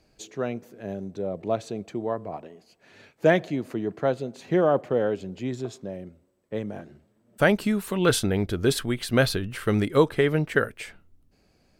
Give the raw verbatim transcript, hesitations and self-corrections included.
strength and uh, blessing to our bodies. Thank you for your presence. Hear our prayers in Jesus' name. Amen. Thank you for listening to this week's message from the Oak Haven Church.